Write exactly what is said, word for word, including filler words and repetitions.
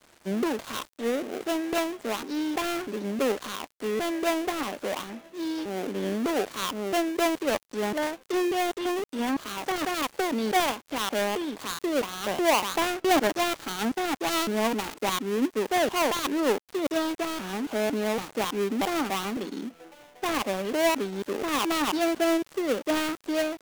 路好十分钟转一八零路好十分钟再转一五零路好五分钟就行了。今天心情好，再告诉你的巧克力卡士达的做法：方便的加糖，再加牛奶搅匀，煮沸后倒入事先加糖和牛奶搅匀的蛋黄里，再回锅里煮到冒烟升四加鲜。